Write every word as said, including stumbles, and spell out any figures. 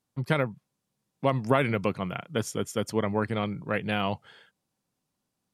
I'm kind of, well, I'm writing a book on that. That's that's that's what I'm working on right now.